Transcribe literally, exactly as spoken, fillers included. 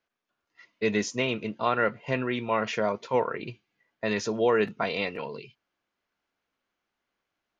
It is named in honor of Henry Marshall Torrey and is awarded biannually.